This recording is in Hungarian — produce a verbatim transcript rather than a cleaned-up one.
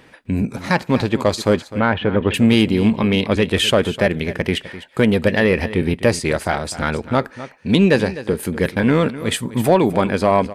Hát mondhatjuk azt, hogy másodlagos médium, ami az egyes sajtótermékeket is könnyebben elérhetővé teszi a felhasználóknak. Mindezettől függetlenül, és valóban ez a